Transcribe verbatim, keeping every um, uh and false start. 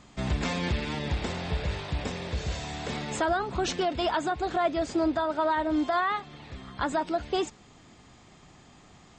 Salam, hoş gördük Azadlıq Radyosunun dalğalarında. Azadlıq Facebook